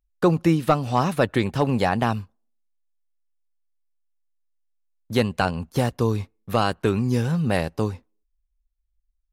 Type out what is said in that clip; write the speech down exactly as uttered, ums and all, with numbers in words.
Công ty Văn hóa và Truyền thông Nhã Nam. Dành tặng cha tôi và tưởng nhớ mẹ tôi.